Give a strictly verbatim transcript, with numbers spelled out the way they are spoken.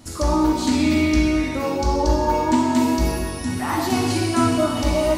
Contigo, pra gente não correr